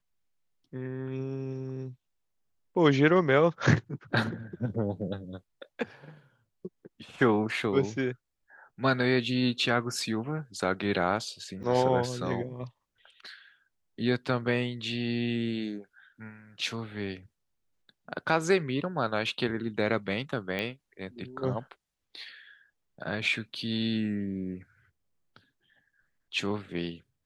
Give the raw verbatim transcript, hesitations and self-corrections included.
Hum... Pô, Jeromel. Show, show. Você. Mano, eu ia de Thiago Silva, zagueiraço, assim, da Ó, seleção. legal. Ia também de. Hum, deixa eu ver. Ah, Casemiro, mano, acho que ele lidera bem também, dentro de Boa. campo. Acho que. Deixa eu ver.